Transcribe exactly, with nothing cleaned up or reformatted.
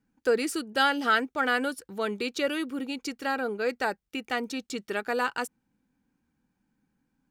तरी सुद्दां ल्हानपणानूच वणटीचेरूय भुरगीं चित्रां रंगयतात ती तांची चित्रकला आस